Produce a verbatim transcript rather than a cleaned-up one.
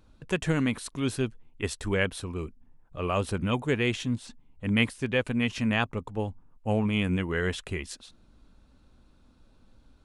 The term exclusive is too absolute, allows of no gradations, and makes the definition applicable only in the rarest cases.